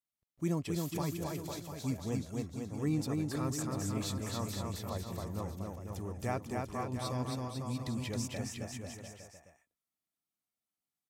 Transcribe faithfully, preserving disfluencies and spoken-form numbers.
We don't just we don't fight, fight, fight, fight, we win, win, win. Marines are the constant nation countdown to fight, fight, no, no, no. Through adaptive problem solving, we do just that.